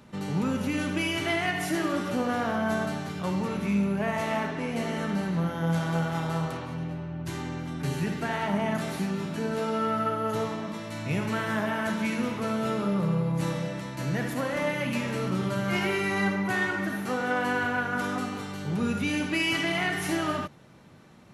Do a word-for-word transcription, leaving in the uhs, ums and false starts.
Would you be there to apply, or would you happy hand them out? 'Cause if I have to go, in my heart you grow, and that's where you belong. If I'm to fall, would you be there to apply?